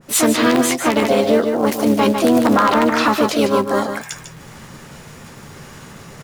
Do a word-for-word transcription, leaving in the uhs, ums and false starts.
sometimes credited with inventing the modern coffee table book.